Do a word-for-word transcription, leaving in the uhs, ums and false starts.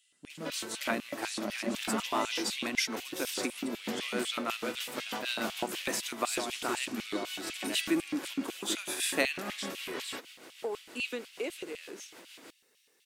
dass es keine, keine, keine Sache ist, Menschen runterziehen soll, sondern äh, auf beste Weise unterhalten mögen. Ich bin ein großer Fan. Or even if it is.